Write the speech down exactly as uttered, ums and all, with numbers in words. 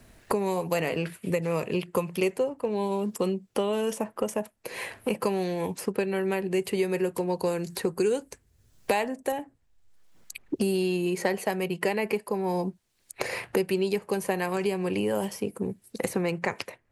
Como, bueno, el, de nuevo, el completo, como con todas esas cosas, es como súper normal. De hecho, yo me lo como con chucrut, palta y salsa americana, que es como pepinillos con zanahoria molido, así como, eso me encanta.